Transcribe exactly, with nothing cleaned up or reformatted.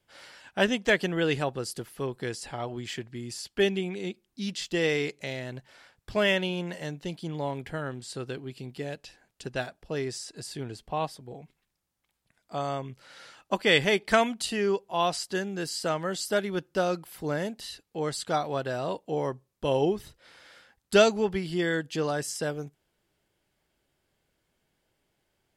I think that can really help us to focus how we should be spending each day and planning and thinking long term so that we can get to that place as soon as possible. Um, okay, hey, come to Austin this summer, study with Doug Flint or Scott Waddell or both. Doug will be here July seventh